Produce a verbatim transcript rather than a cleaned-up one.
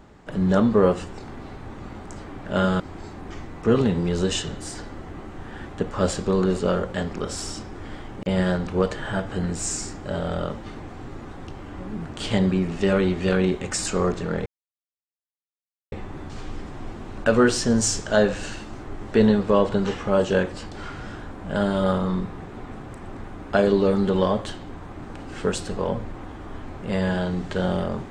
a number of uh, brilliant musicians. The possibilities are endless, and what happens uh, can be very, very extraordinary. Ever since I've been involved in the project, um, I learned a lot, first of all, and uh,